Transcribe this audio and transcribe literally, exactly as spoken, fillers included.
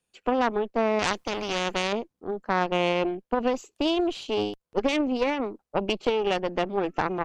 Și până la multe ateliere în care povestim și reînviem obiceiurile de demult. Am